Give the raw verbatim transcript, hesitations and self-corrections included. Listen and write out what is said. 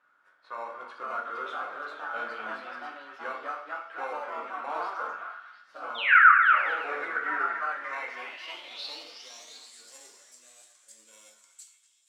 So let's go back to this one. That means, yup, yup, yup, twelve feet monster. So, over here.